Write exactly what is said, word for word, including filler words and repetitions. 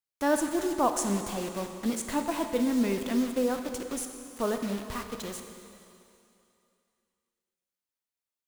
There was a wooden box on the table, and its cover had been removed and revealed that it was full of neat packages.